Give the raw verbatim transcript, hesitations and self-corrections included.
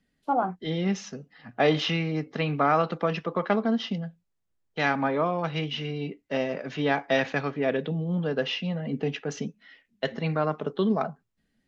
Falar. Isso. Aí de trem-bala, tu pode ir pra qualquer lugar da China. Que é a maior rede é, via, é, ferroviária do mundo, é da China. Então, tipo assim, é trem-bala pra todo lado.